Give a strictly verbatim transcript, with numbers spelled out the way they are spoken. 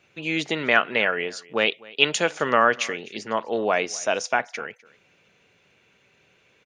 used in mountain areas where interferometry is not always satisfactory.